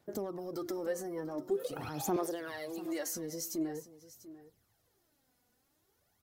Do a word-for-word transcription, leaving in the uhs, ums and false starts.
To, lebo ho do toho väzenia dal Putin. A samozrejme nikdy asi nezistíme